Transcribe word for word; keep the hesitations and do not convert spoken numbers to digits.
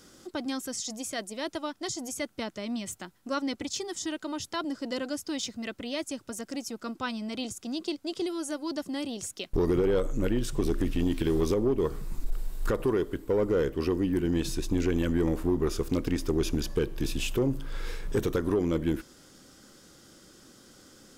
поднялся с шестьдесят девятого на шестьдесят пятое место. Главная причина в широкомасштабных и дорогостоящих мероприятиях по закрытию компании «Норильский никель» никелевого завода в Норильске. Благодаря Норильску закрытию никелевого завода, которое предполагает уже в июле месяце снижение объемов выбросов на триста восемьдесят пять тысяч тонн, этот огромный объем